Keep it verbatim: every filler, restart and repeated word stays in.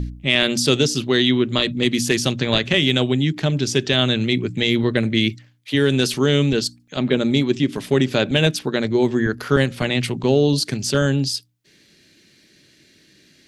And so this is where you would might maybe say something like, hey, you know, when you come to sit down and meet with me, we're going to be here in this room. This I'm going to meet with you for forty-five minutes. We're going to go over your current financial goals, concerns.